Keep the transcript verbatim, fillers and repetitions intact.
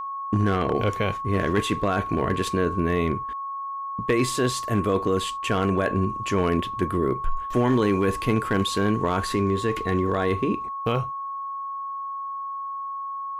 No. Okay. Yeah, Richie Blackmore. I just know the name. Bassist and vocalist John Wetton joined the group, formerly with King Crimson, Roxy Music, and Uriah Heep. Huh?